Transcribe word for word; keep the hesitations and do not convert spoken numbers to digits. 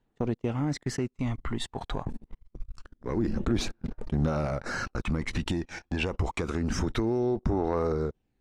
sur le terrain. Est-ce que ça a été un plus pour toi? Bah oui, un plus. Tu m'as, bah, tu m'as expliqué déjà pour cadrer une photo, pour euh,